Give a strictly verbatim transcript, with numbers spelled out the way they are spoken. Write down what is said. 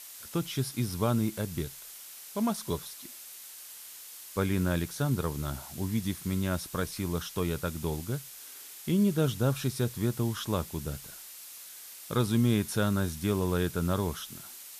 тотчас и званый обед, по-московски. Полина Александровна, увидев меня, спросила, что я так долго, и, не дождавшись ответа, ушла куда-то. Разумеется, она сделала это нарочно.